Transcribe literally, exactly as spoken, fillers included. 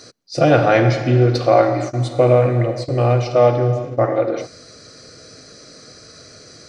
Seine Heimspiele tragen die Fußballer im Nationalstadion von Bangladesch.